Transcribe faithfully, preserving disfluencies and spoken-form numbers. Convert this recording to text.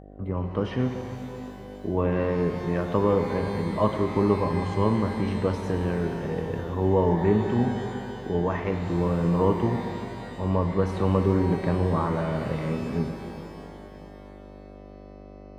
ينتشر، ويعتبر القطر كله في قمصان، مفيش بس غير هو وبنته وواحد ومراته، هما بس هما دول اللي كانوا على يعني